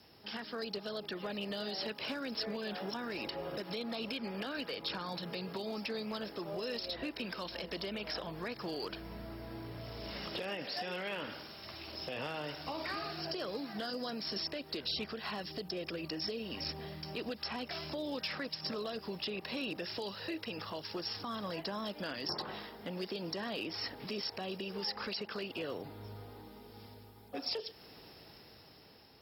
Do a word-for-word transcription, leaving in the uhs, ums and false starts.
Caffrey developed a runny nose. Her parents weren't worried, but then they didn't know their child had been born during one of the worst whooping cough epidemics on record. James, turn around. Say hi. Still, no one suspected she could have the deadly disease. It would take four trips to the local G P before whooping cough was finally diagnosed, and within days, this baby was critically ill. It's just